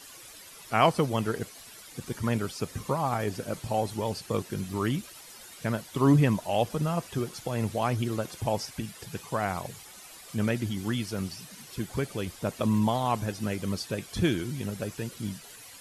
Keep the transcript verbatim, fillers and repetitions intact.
I also wonder if, if the commander's surprise at Paul's well-spoken Greek kind of threw him off enough to explain why he lets Paul speak to the crowd. You know, maybe he reasons too quickly that the mob has made a mistake too. You know, they think he